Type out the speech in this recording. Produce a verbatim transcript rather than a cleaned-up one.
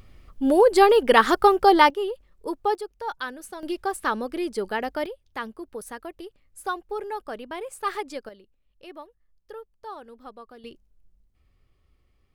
ମୁଁ ଜଣେ ଗ୍ରାହକଙ୍କ ଲାଗି ଉପଯୁକ୍ତ ଆନୁଷଙ୍ଗିକ ସାମଗ୍ରୀ ଯୋଗାଡ଼ କରି ତାଙ୍କୁ ପୋଷାକଟି ସମ୍ପୂର୍ଣ୍ଣ କରିବାରେ ସାହାଯ୍ୟ କଲି ଏବଂ ତୃପ୍ତ ଅନୁଭବ କଲି।